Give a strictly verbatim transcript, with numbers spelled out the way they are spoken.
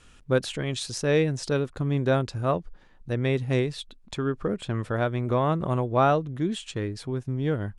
But strange to say, instead of coming down to help, they made haste to reproach him for having gone on a wild goose chase with Muir.